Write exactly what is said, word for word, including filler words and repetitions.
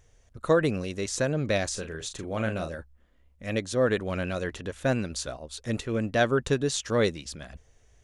Accordingly, they sent ambassadors to one another, and exhorted one another to defend themselves, and to endeavor to destroy these men.